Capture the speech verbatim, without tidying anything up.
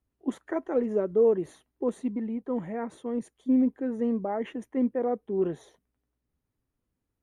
Os catalisadores possibilitam reações químicas em baixas temperaturas.